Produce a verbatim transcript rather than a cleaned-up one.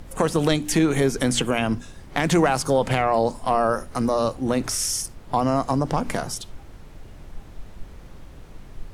Of course, the link to his Instagram and to Rascal Apparel are on the links on a, on the podcast.